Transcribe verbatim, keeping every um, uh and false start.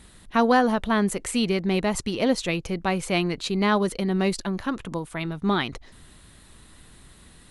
How well her plan succeeded may best be illustrated by saying that she now was in a most uncomfortable frame of mind.